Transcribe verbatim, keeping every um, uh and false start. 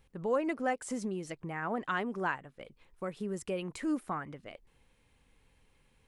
The boy neglects his music now, and I'm glad of it, for he was getting too fond of it.